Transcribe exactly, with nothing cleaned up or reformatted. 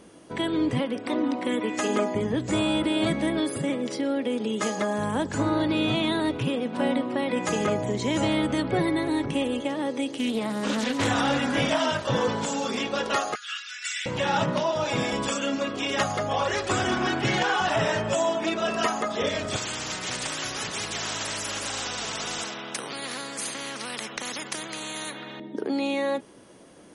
धड़कन धड़कन करके दिल तेरे दिल से जोड़ लिया, खोने आंखें पढ़ पढ़ के तुझे विर्द बना के याद किया। प्यार दिया तो तू ही बता, क्या कोई जुर्म किया, और जुर्म किया है तो भी बता। ये तुमसे बढ़कर दुनिया दुनिया